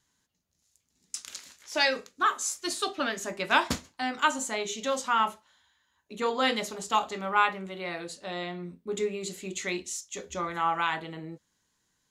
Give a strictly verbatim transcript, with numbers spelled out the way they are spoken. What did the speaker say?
So that's the supplements I give her. Um, as I say, she does have, you'll learn this when I start doing my riding videos. Um, we do use a few treats during our riding, and